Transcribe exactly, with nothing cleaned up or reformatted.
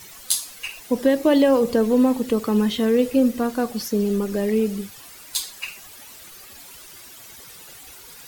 Upepo leo utavuma kutoka mashariki mpaka kusini magharibi